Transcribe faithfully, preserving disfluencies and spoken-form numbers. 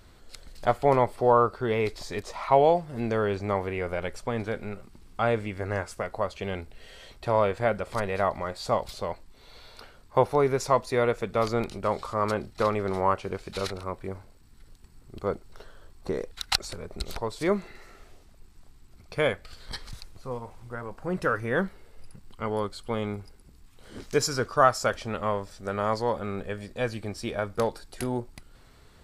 F one oh four creates its howl, and there is no video that explains it, and I've even asked that question until I've had to find it out myself. So hopefully this helps you out. If it doesn't, don't comment. Don't even watch it if it doesn't help you. But, okay, set it in close view. Okay, so grab a pointer here. I will explain. This is a cross section of the nozzle, and if, as you can see, I've built two